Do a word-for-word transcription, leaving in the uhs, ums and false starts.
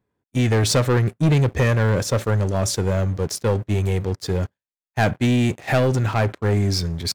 either suffering, eating a pin or suffering a loss to them, but still being able to have, be held in high praise and just